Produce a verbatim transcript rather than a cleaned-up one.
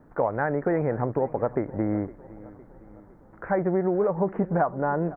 ก่อนหน้านี้ก็ยังเห็นทำตัวปกติดีใครจะไม่รู้แล้วเขาคิดแบบนั้น